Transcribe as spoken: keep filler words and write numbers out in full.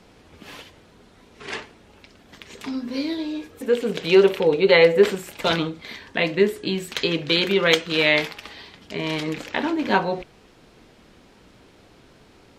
I'm very this is beautiful, you guys. This is stunning. Like, this is a baby right here, and I don't think I've opened